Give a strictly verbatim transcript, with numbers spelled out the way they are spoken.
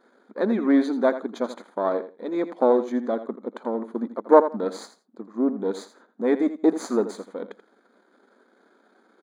any reason that could justify, any apology that could atone for the abruptness, the rudeness, nay, the insolence of it.